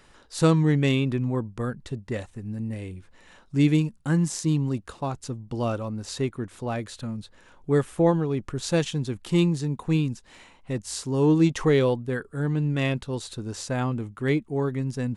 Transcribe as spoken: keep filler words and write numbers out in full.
Some remained and were burnt to death in the nave, leaving unseemly clots of blood on the sacred flagstones where formerly processions of kings and queens had slowly trailed their ermine mantles to the sound of great organs and